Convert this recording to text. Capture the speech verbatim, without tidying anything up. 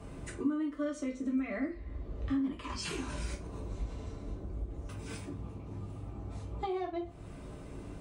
Moving closer to the mirror, I'm gonna catch you. I have it.